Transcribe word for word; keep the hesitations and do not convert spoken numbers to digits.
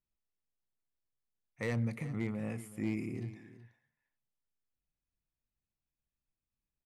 أيام ما كان بيمثل.